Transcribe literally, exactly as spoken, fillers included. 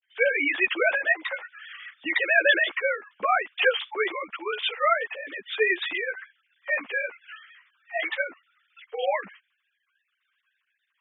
very easy to add an anchor. You can add an anchor by just going on towards the right, and it says here, enter, anchor, board.